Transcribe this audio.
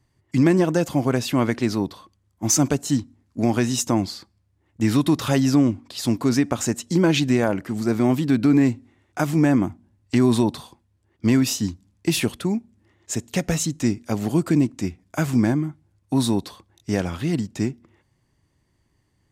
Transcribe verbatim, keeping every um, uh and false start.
Une manière d'être en relation avec les autres, en sympathie ou en résistance. Des auto-trahisons qui sont causées par cette image idéale que vous avez envie de donner à vous-même et aux autres. Mais aussi, et surtout, cette capacité à vous reconnecter à vous-même, aux autres et à la réalité